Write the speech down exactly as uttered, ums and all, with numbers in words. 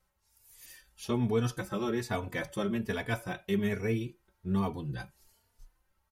Son buenos cazadores aunque actualmente la caza M R I no abunda.